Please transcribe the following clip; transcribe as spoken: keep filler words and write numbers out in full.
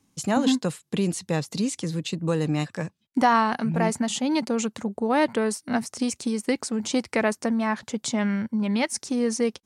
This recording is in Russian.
Объяснялось, mm-hmm. что, в принципе, австрийский звучит более мягко. Да, mm-hmm. произношение тоже другое. То есть австрийский язык звучит гораздо мягче, чем немецкий язык.